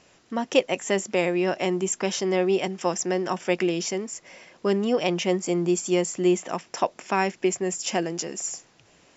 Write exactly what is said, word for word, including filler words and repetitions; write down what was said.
market access barrier and discretionary enforcement of regulations were new entrants in this year's list of top five business challenges